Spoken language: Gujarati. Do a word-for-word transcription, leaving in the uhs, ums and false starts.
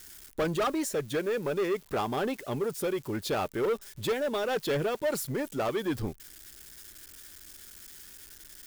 પંજાબી સજ્જને મને એક પ્રામાણિક અમૃતસરી કુલ્ચા આપ્યો, જેણે મારા ચહેરા પર સ્મિત લાવી દીધું.